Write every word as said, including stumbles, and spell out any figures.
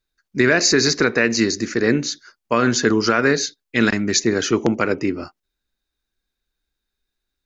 Diverses estratègies diferents poden ser usades en la investigació comparativa.